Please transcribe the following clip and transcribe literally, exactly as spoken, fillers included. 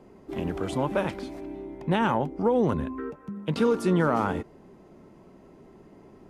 and your personal effects. Now, roll in it until it's in your eye.